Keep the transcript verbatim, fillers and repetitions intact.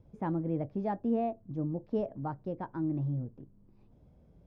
सामग्री रखी जाती है जो मुख्य वाक्य का अंग नहीं होती।